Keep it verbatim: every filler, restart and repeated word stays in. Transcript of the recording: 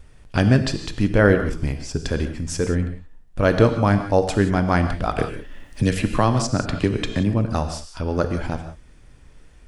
"I meant it to be buried with me," said Teddy, considering, "but I don't mind altering my mind about it, and if you promise not to give it to anyone else, I will let you have it."